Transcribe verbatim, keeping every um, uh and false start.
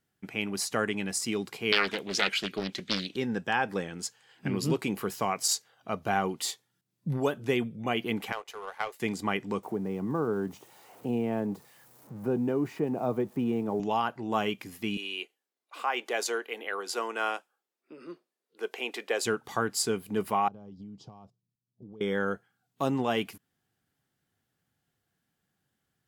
campaign was starting in a sealed care that was actually going to be in the Badlands and mm-hmm. was looking for thoughts about what they might encounter or how things might look when they emerged. And the notion of it being a lot like the high desert in Arizona, mm-hmm. the painted desert parts of Nevada, Utah, where unlike